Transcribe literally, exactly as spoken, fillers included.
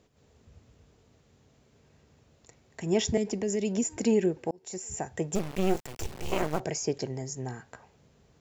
конечно я тебя зарегистрирую полчаса ты дебил ты дебил вопросительный знак